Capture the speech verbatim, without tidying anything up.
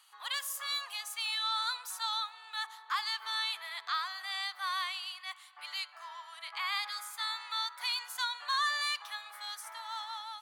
Och då synger sig om sång alle vegne, alle vegne. Vil det gode er det samme ting som alle kan forstå.